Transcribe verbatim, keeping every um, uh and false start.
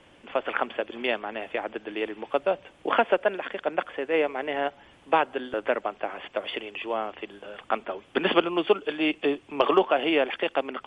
فاصل خمسة بالمئة معناها في عدد الليالي المقضات، وخاصة الحقيقة النقص هذايا معناها بعد الضربة نتاع ستة وعشرين جوان في القنطوي. بالنسبة للنزول اللي مغلوقة هي الحقيقة من